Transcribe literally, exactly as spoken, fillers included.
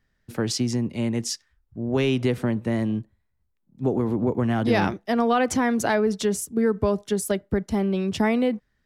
first season, and it's way different than what we're what we're now doing. Yeah, and a lot of times I was just we were both just like pretending, trying to